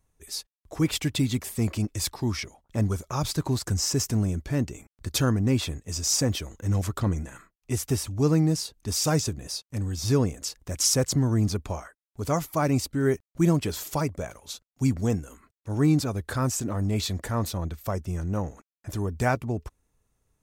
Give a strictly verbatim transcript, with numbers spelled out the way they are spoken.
Quick strategic thinking is crucial, and with obstacles consistently impending, determination is essential in overcoming them. It's this willingness, decisiveness, and resilience that sets Marines apart. With our fighting spirit, we don't just fight battles, we win them. Marines are the constant our nation counts on to fight the unknown, and through adaptable